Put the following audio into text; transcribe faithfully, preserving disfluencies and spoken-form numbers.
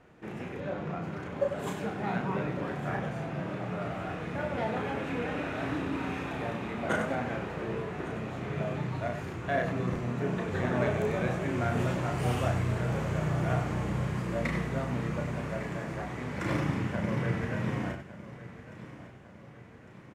Eh seluruh unsur polisian baik dari Reskrim Lantas Narkoba di Jakarta dan juga melibatkan rekan-rekan saksi, Satpol P P dan